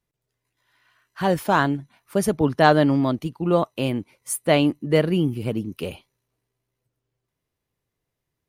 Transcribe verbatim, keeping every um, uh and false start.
Halfdan fue sepultado en un montículo en Stein de Ringerike.